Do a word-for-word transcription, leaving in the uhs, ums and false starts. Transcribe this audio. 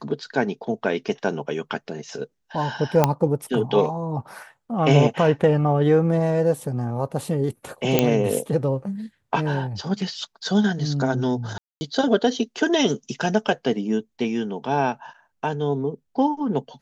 博物館に今回行けたのが良かったです。あ、故宮博物館。ちょっと、ああ、あの、えー台北の有名ですよね。私行ったことないんですえーけど。えあ、え、そうです。そうなんうですか。あの、ん。実は私、去年行かなかった理由っていうのが、あの、向こうの国